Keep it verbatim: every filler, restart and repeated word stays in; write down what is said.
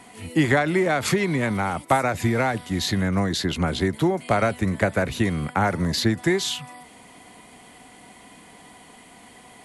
Η Γαλλία αφήνει ένα παραθυράκι συνεννόησης μαζί του, παρά την καταρχήν άρνησή της.